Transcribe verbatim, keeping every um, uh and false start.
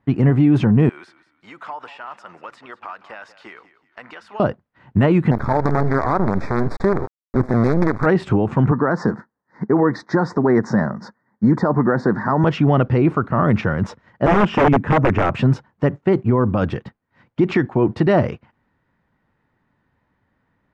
interviews, or news, you call the shots on what's in your podcast queue. And guess what? Now you can call them on your auto insurance too with the Name Your Price tool from Progressive. It works just the way it sounds. You tell Progressive how much you want to pay for car insurance, and they'll show you coverage options that fit your budget. Get your quote today